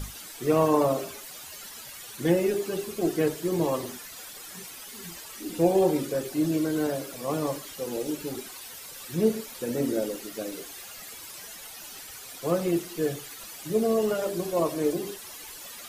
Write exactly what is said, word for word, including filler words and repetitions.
Ja me just sugukäest Jumal soovib, et inimene rajaks oma usu mitte millelegi täiesti, vaid Jumal lubab meil